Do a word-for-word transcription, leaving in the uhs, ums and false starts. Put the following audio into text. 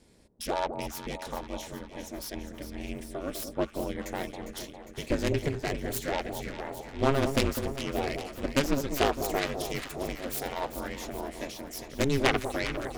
job needs to be accomplished for your business and your domain first, what goal you're trying to achieve. Because then you can bend your strategy around. One of the things could be like, the business itself is trying to achieve twenty percent operational efficiency. Then you've got a framework